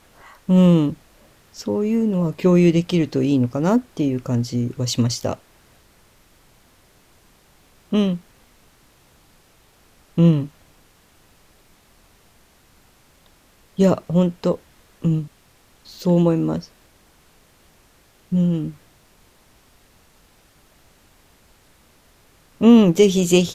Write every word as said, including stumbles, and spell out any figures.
うん。そういうのは共有できるといいのかなっていう感じはしました。うん、うん。いや、ほんと、うん、そう思います。うん。うん、ぜひぜひ。